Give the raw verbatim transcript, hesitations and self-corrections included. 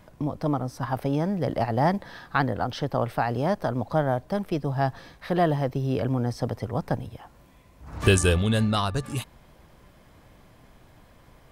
مؤتمرا صحفيا للإعلان عن الأنشطة والفعاليات المقرر تنفيذها خلال هذه المناسبة الوطنية. تزامنا مع بدء